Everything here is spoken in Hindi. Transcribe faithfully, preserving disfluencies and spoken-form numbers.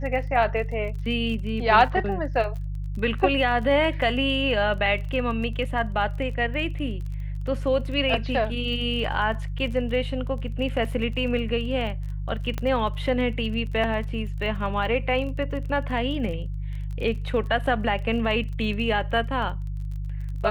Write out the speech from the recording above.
कैसे आते थे। जी जी याद है तुम्हें सब? बिल्कुल याद है। कल ही अ, बैठ के मम्मी के साथ बातें कर रही थी तो सोच भी रही थी अच्छा। कि आज के जनरेशन को कितनी फैसिलिटी मिल गई है और कितने ऑप्शन है टीवी पे, हर चीज पे। हमारे टाइम पे तो इतना था ही नहीं। एक छोटा सा ब्लैक एंड वाइट टीवी आता था